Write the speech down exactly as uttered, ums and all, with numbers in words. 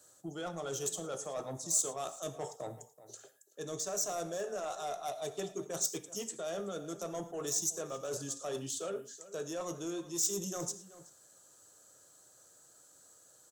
couvert dans la gestion de la flore adventice sera important. Et donc ça, ça amène à, à, à quelques perspectives quand même, notamment pour les systèmes à base du strat et du sol, c'est-à-dire de, d'essayer d'identifier